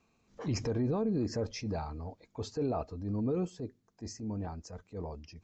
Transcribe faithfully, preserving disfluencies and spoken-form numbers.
Il territorio di Sarcidano è costellato di numerose testimonianze archeologiche.